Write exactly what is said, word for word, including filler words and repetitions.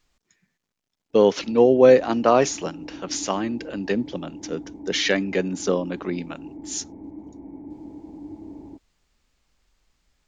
Both Norway and Iceland have signed and implemented the Schengen Zone Agreements.